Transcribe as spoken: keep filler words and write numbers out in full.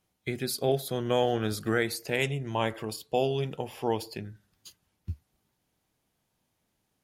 It is also known as gray staining, microspoling or frosting.